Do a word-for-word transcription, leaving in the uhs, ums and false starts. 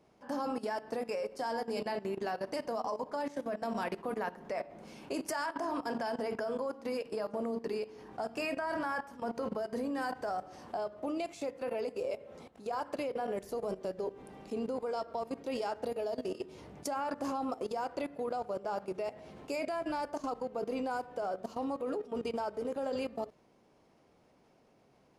ಧಾಮ್ ಯಾತ್ರೆಗೆ ಚಾಲನೆಯನ್ನ ನೀಡಲಾಗುತ್ತೆ ಅಥವಾ ಅವಕಾಶವನ್ನ ಮಾಡಿಕೊಡಲಾಗುತ್ತೆ. ಈ ಚಾರ್ ಧಾಮ್ ಅಂತ ಅಂದ್ರೆ ಗಂಗೋತ್ರಿ, ಯಮುನೋತ್ರಿ, ಕೇದಾರ್ನಾಥ್ ಮತ್ತು ಬದ್ರಿನಾಥ್ ಪುಣ್ಯಕ್ಷೇತ್ರಗಳಿಗೆ ಯಾತ್ರೆಯನ್ನ ನಡೆಸುವಂಥದ್ದು. ಹಿಂದೂಗಳ ಪವಿತ್ರ ಯಾತ್ರೆಗಳಲ್ಲಿ ಚಾರ್ ಧಾಮ್ ಯಾತ್ರೆ ಕೂಡ ಒಂದಾಗಿದೆ. ಕೇದಾರ್ನಾಥ್ ಹಾಗೂ ಬದ್ರಿನಾಥ್ ಧಾಮಗಳು ಮುಂದಿನ ದಿನಗಳಲ್ಲಿ